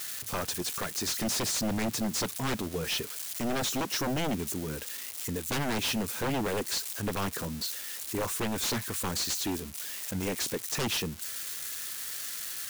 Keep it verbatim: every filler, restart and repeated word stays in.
Part of its practice consists in the maintenance of idol worship, in the most literal meaning of the word, in the veneration of holy relics and of icons, the offering of sacrifices to them, and the expectation